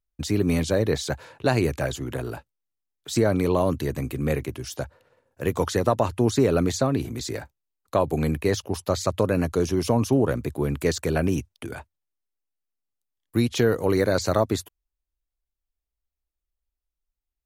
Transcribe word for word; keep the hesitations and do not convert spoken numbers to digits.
silmiensä edessä lähietäisyydellä. Sijainnilla on tietenkin merkitystä. Rikoksia tapahtuu siellä, missä on ihmisiä. Kaupungin keskustassa todennäköisyys on suurempi kuin keskellä niittyä. Reacher oli eräässä rapistu